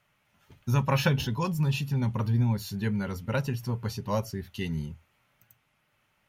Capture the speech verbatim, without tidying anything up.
За прошедший год значительно продвинулось судебное разбирательство по ситуации в Кении.